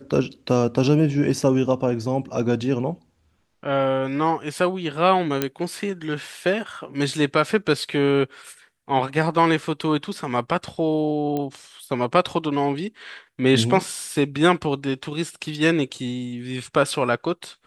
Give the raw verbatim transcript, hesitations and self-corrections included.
T'as, t'as- t'as jamais vu Essaouira par exemple, Agadir, non? Euh, non, et ça, oui, Ra, on m'avait conseillé de le faire, mais je l'ai pas fait parce que en regardant les photos et tout, ça m'a pas trop, ça m'a pas trop donné envie. Mais je pense Mhm. que c'est bien pour des touristes qui viennent et qui vivent pas sur la côte.